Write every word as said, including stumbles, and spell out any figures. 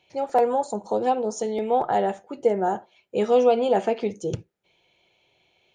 triomphalement son programme d'enseignement à la Kutayma et rejoignit la faculté.